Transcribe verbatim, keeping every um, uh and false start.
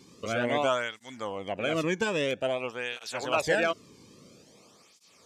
Planeta del mundo. La playa más bonita de, para los de San Sebastián.